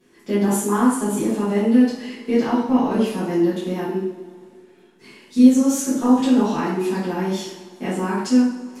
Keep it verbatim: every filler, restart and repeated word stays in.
Denn das Maß, das ihr verwendet, wird auch bei euch verwendet werden. Jesus gebrauchte noch einen Vergleich. Er sagte: